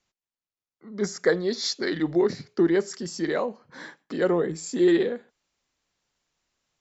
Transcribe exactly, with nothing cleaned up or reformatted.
Бесконечная любовь, турецкий сериал, первая серия.